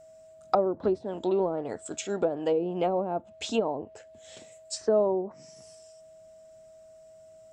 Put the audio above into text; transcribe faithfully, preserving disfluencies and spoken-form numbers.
a replacement blue liner for Trouba, and they now have Pionk. So